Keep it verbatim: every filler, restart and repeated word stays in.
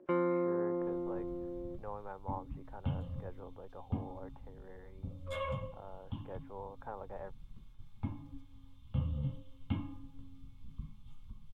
sure, because, like, knowing my mom, she kind of scheduled, like, a whole itinerary uh, schedule, kind of like a